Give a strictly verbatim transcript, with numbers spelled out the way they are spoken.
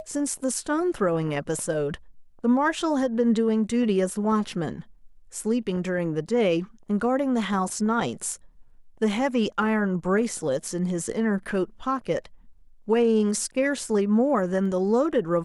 Since the stone-throwing episode, the marshal had been doing duty as watchman, sleeping during the day and guarding the house nights, the heavy iron bracelets in his inner coat pocket weighing scarcely more than the loaded revolver